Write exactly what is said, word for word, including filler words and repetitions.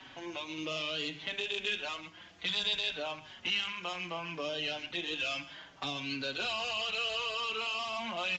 bum boy, dum, dum, yum bum bum boy, yum dum, um the do do do.